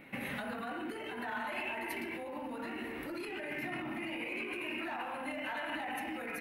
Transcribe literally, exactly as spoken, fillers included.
அங்க வந்து அந்த அலை அடிச்சுட்டு போகும்போது புதிய வெளிச்சம் அப்படின்னு எழுதி முடிக்கிறதுக்குள்ள அவ வந்து அலை வந்து அடிச்சுட்டு போயிடுச்சு.